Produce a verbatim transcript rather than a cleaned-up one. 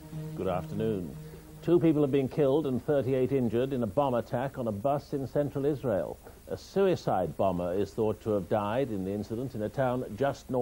Good afternoon. Two people have been killed and thirty-eight injured in a bomb attack on a bus in central Israel. A suicide bomber is thought to have died in the incident in a town just north